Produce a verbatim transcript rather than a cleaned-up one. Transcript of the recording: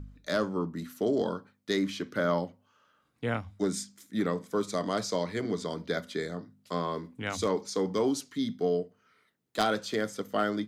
ever before. Dave Chappelle yeah. was, you know, the first time I saw him was on Def Jam. Um, yeah. So so those people got a chance to finally